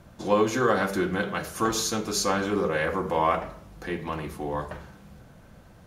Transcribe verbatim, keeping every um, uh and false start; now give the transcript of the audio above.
Disclosure, I have to admit, my first synthesizer that I ever bought, paid money for,